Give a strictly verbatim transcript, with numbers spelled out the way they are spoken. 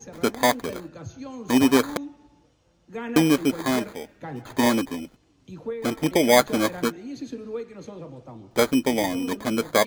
the popular. Maybe this. I think this is harmful. It's damaging. When people watch an effort doesn't belong, they tend to stop